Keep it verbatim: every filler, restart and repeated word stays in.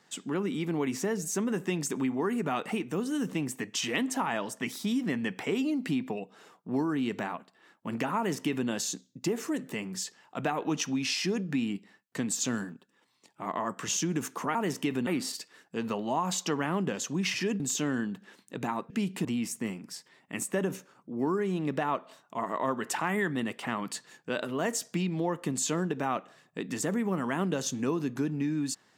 really even what he says, some of the things that we worry about, hey, those are the things the Gentiles, the heathen, the pagan people worry about, when God has given us different things about which we should be concerned. Our, our pursuit of Christ has given Christ, the lost around us. We should be concerned about these things. Instead of worrying about our, our retirement account, uh, let's be more concerned about, uh, does everyone around us know the good news